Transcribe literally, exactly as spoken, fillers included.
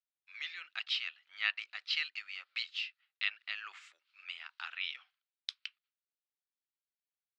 Milion achiel nyadi achiel ewi abich en elufu mia ariyo.